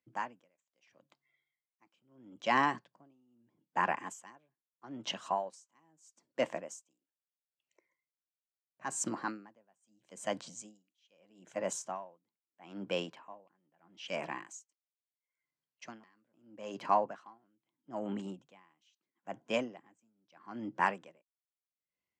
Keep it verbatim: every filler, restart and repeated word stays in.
در گرفته شد. اکنون جهد کنیم در اثر آنچه خواسته است بفرستیم. پس محمد وصیف سجزی شعری فرستاد و این بیت ها اندر آن شعر است. چون امر این بیت ها بخواند نومید گشت و دل از این جهان برگرفت.